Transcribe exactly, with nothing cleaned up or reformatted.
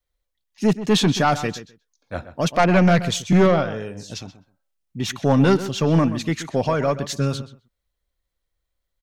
Det, det synes jeg er fedt. Ja. Også bare det der med at kan styre, øh, altså, vi skruer ned for zonerne, vi skal ikke skrue højt op et sted. Så.